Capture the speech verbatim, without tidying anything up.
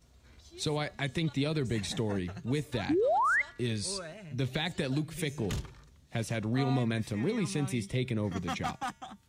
So I, I think the other big story with that is the fact that Luke Fickell has had real momentum really since he's taken over the job.